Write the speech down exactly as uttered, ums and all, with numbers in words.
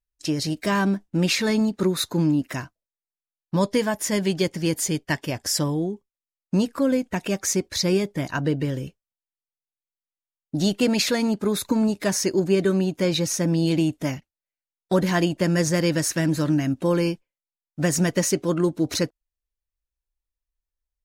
ti říkám myšlení průzkumníka. Motivace vidět věci tak, jak jsou, nikoli tak, jak si přejete, aby byly. Díky myšlení průzkumníka si uvědomíte, že se mýlíte. Odhalíte mezery ve svém zorném poli, vezmete si pod lupu před